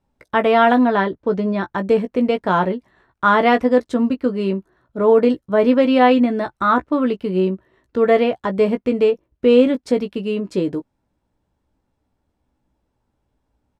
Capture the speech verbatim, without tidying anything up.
അടയാളങ്ങളാൽ പൊതിഞ്ഞ അദ്ദേഹത്തിന്റെ കാറിൽ ആരാധകർ ചുംബിക്കുകയും റോഡിൽ വരിവരിയായി നിന്ന് ആർപ്പുവിളിക്കുകയും തുടരെ അദ്ദേഹത്തിന്റെ പേരുച്ചരിക്കുകയും ചെയ്തു.